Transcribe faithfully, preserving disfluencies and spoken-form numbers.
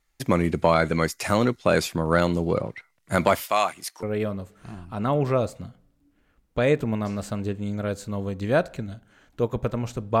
money to buy the most talented players from around the world. And by far he's... районов. Она ужасна. Поэтому нам на самом деле не нравится новая Девяткина, только потому что